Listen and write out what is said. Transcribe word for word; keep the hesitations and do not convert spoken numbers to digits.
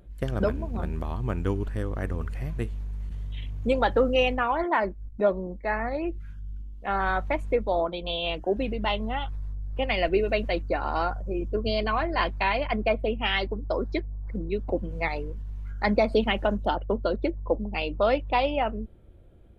Chắc là Đúng mình rồi. mình bỏ mình đu theo idol khác đi. Nhưng mà tôi nghe nói là gần cái à, festival này nè của VPBank á, cái này là VPBank tài trợ, thì tôi nghe nói là cái Anh Trai Say Hi cũng tổ chức hình như cùng ngày, Anh Trai Say Hi concert cũng tổ chức cùng ngày với cái um,